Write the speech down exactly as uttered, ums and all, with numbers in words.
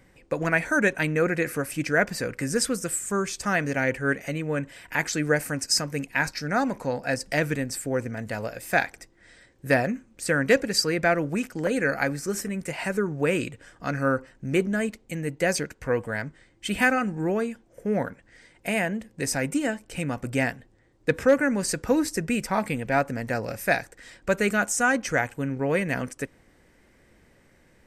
But when I heard it, I noted it for a future episode, because this was the first time that I had heard anyone actually reference something astronomical as evidence for the Mandela effect. Then, serendipitously, about a week later, I was listening to Heather Wade on her Midnight in the Desert program. She had on Roy Horn, and this idea came up again. The program was supposed to be talking about the Mandela effect, but they got sidetracked when Roy announced that